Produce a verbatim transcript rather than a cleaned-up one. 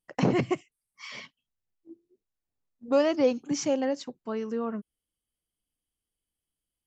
Böyle renkli şeylere çok bayılıyorum.